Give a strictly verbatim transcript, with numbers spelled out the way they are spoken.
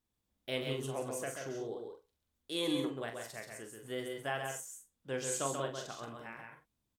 and he's homosexual in West Texas. This, that's there's so much to unpack.